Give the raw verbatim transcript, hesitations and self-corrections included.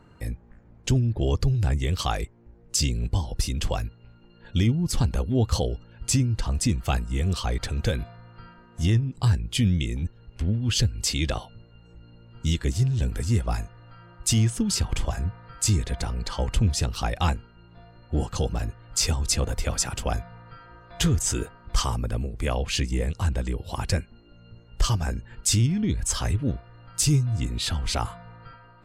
中国东南沿海警报频传，流窜的倭寇经常进犯沿海城镇，沿岸军民不胜其扰。一个阴冷的夜晚，几艘小船借着涨潮冲向海岸，倭寇们悄悄地跳下船。这次他们的目标是沿岸的柳华镇，他们劫掠财物，奸淫烧杀。